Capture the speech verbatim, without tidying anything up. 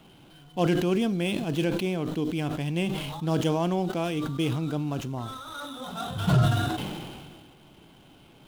Auditorium में अजरकें और टोपियां पहने नौजवानों का एक बेहंगम मजमा।